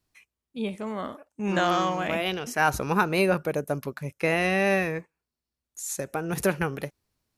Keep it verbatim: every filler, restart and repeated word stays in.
Y es como, no, Mm, güey. bueno, o sea, somos amigos, pero tampoco es que sepan nuestros nombres.